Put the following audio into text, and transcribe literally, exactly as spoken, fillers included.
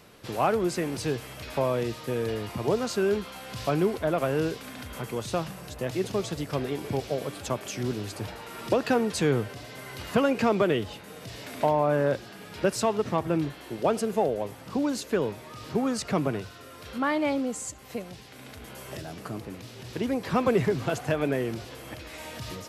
Eduardo-udsendelse for et øh, par måneder siden, og nu allerede har gjort så stærkt indtryk, så de er kommet ind på årets top tyve liste. Welcome to Phil and Company. Og uh, let's solve the problem once and for all. Who is Phil? Who is Company? My name is Phil. And I'm Company. But even Company must have a name. Yes,